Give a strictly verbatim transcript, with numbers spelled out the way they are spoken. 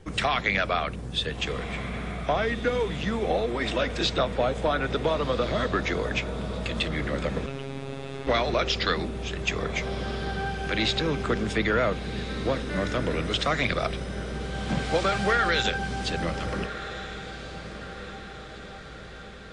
Talking about, said George. I know you always like the stuff I find at the bottom of the harbor, George, continued Northumberland. Well, that's true, said George. But he still couldn't figure out what Northumberland was talking about. Well, then where is it? Said Northumberland.